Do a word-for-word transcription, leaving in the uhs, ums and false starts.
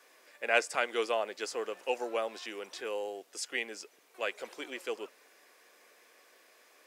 And as time goes on, it just sort of overwhelms you until the screen is like completely filled with